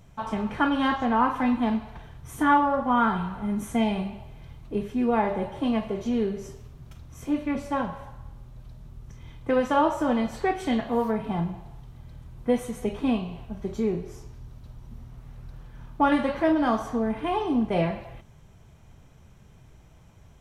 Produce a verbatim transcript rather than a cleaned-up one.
him, coming up and offering him sour wine and saying, "If you are the King of the Jews, save yourself." There was also an inscription over him, "This is the King of the Jews." One of the criminals who were hanging there